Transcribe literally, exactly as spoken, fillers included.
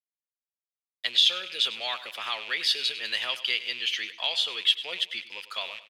and served as a marker for how racism in the healthcare industry also exploits people of color